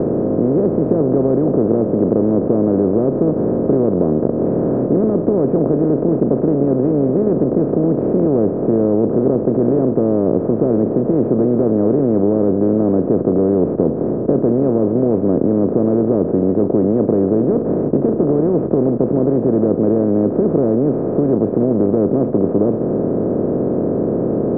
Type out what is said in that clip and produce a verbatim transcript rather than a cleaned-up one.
Я сейчас говорю как раз-таки про национализацию Приватбанка. Именно то, о чем ходили слухи последние две недели, таки случилось. Вот как раз-таки лента социальных сетей еще до недавнего времени была разделена на тех, кто говорил, что это невозможно и национализации никакой не произойдет. И те, кто говорил, что, ну, посмотрите, ребят, на реальные цифры, они, судя по всему, убеждают нас, что государство